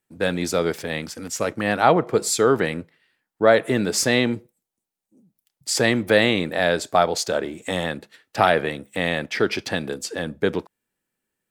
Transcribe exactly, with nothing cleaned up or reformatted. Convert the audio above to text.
than these other things. And it's like, man, I would put serving right in the same same vein as Bible study and tithing and church attendance and biblical